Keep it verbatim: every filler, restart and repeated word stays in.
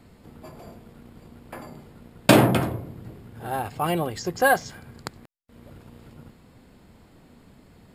Ah, finally, success!